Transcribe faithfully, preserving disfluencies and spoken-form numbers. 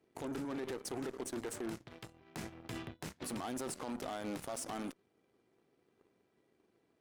konnte nur nicht zu hundert Prozent erfüllen. Zum Einsatz kommt ein Fass an